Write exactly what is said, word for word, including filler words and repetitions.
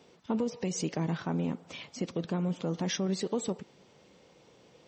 ამბობს ბესი კარახამია. სიტყვით გამოსვლელთა შორის იყო სოფლის